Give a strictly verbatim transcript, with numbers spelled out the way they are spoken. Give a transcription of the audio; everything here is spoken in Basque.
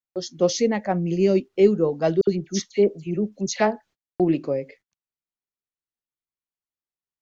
dozenaka milioi euro galdu dituzte diru-kutxa publikoek.